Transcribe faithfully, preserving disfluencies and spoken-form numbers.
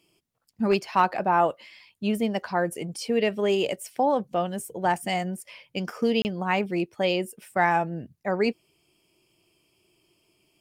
where we talk about using the cards intuitively. It's full of bonus lessons, including live replays from a replay